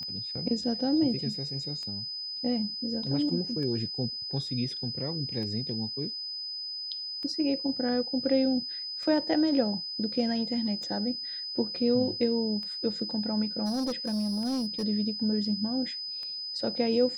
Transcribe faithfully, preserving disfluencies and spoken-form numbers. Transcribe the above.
sabe? Só fica Exatamente. essa sensação. É, Mas como exatamente. foi hoje? Com- conseguisse comprar algum presente, alguma coisa? Consegui comprar, eu comprei um. Foi até melhor do que na internet, sabe? Porque eu, Hum. eu, eu fui comprar um micro-ondas para minha mãe, que eu dividi com meus irmãos. Só que aí eu